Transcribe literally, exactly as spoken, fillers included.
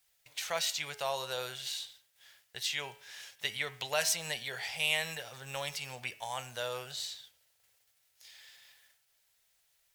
I trust you with all of those, that you'll, that your blessing, that your hand of anointing will be on those.